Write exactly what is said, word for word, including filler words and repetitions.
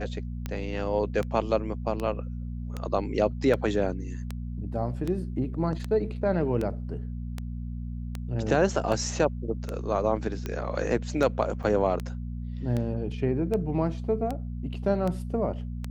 gerçekten ya. O deparlar meparlar adam yaptı yapacağını yani. Dumfries ilk maçta iki tane gol attı. Evet. Bir tanesi de asist yaptı Dumfries ya. Hepsinde payı vardı. Ee, şeyde de bu maçta da iki tane asisti var.